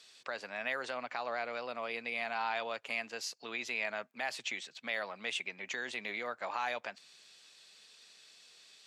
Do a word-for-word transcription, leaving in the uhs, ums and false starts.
president in Arizona, Colorado, Illinois, Indiana, Iowa, Kansas, Louisiana, Massachusetts, Maryland, Michigan, New Jersey, New York, Ohio, Pennsylvania.